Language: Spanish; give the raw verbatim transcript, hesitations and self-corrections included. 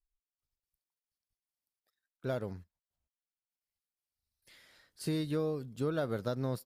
Claro. Sí, yo, yo la verdad no,